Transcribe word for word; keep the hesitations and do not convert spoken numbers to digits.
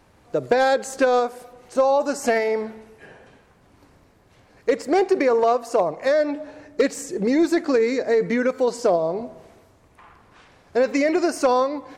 the bad stuff, it's all the same. It's meant to be a love song, and it's musically a beautiful song. And at the end of the song,